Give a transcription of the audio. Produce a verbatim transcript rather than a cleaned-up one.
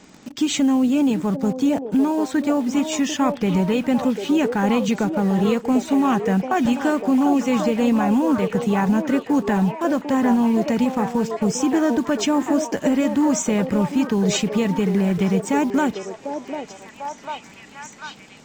Chișinăuienii vor plăti nouă sute optzeci și șapte de lei pentru fiecare gigacalorie consumată, adică cu nouăzeci de lei mai mult decât iarna trecută. Adoptarea noului tarif a fost posibilă după ce au fost reduse profitul și pierderile de rețea la